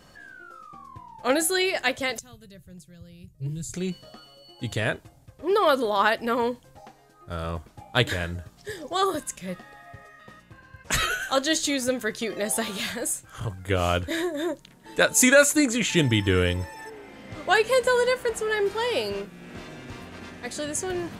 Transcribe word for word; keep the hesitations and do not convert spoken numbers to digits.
Honestly, I can't tell the difference, really. Honestly? You can't? Not a lot, no. Oh, I can. Well, it's good. I'll just choose them for cuteness, I guess. Oh, God. That, see, that's things you shouldn't be doing. Well, I can't tell the difference when I'm playing. Actually, this one...